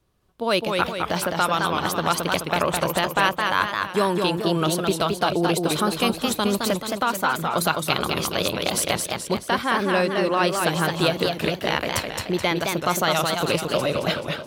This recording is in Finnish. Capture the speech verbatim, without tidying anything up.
poiketa tästä tavanomaisesta vastikeperustasta ja päättää jonkin kunnossapito- tai uudistushankkeen kustannukset tasan osakkeenomistajien kesken. Mutta tähän löytyy laissa ihan tietyt kriteerit, miten tässä tasajaossa tulisi toimia.